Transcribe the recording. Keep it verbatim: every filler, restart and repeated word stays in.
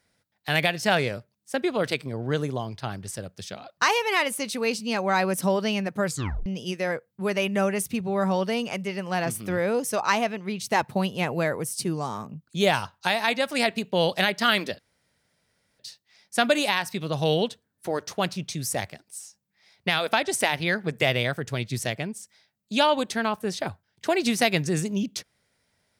And I got to tell you, some people are taking a really long time to set up the shot. I haven't had a situation yet where I was holding and the person either where they noticed people were holding and didn't let us mm-hmm. through. So I haven't reached that point yet where it was too long. Yeah, I, I definitely had people, and I timed it. Somebody asked people to hold for twenty-two seconds. Now, if I just sat here with dead air for twenty-two seconds, y'all would turn off this show. twenty-two seconds is an